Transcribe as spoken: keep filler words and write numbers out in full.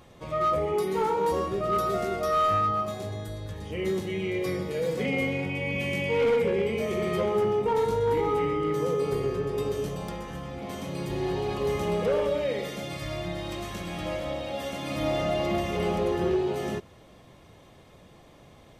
J'ai oublié de vivre, oh oui.